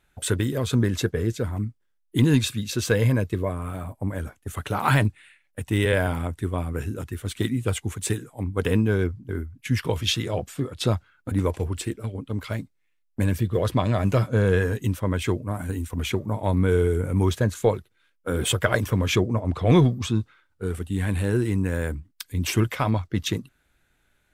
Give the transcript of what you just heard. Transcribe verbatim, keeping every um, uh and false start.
observere og så melde tilbage til ham. Indledningsvis så sagde han, at det var, om, eller det forklarer han, at det, er, det var, hvad hedder det, forskellige, der skulle fortælle om, hvordan øh, øh, tyske officerer opførte sig, når de var på hoteller rundt omkring. Men han fik jo også mange andre øh, informationer, altså informationer om øh, modstandsfolk, øh, sågar informationer om kongehuset, øh, fordi han havde en, øh, en sølvkammerbetjent.